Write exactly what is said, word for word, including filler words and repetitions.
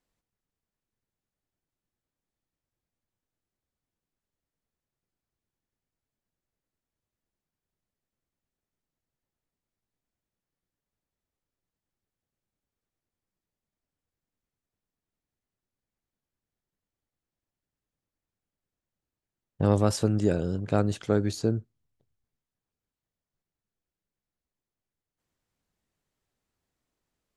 Ja, aber was, wenn die äh, gar nicht gläubig sind?